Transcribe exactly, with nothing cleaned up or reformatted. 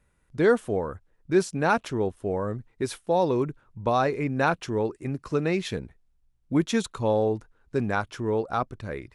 Therefore, this natural form is followed by a natural inclination, which is called the natural appetite.